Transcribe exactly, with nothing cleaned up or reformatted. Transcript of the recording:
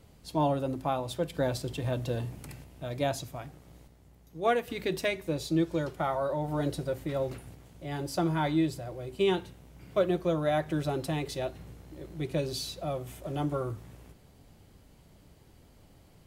smaller than the pile of switchgrass that you had to uh, gasify. What if you could take this nuclear power over into the field and somehow use that way? You can't put nuclear reactors on tanks yet because of a number